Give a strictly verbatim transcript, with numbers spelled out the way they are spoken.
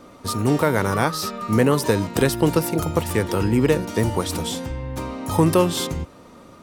Nunca ganarás menos del tres punto cinco por ciento libre de impuestos. Juntos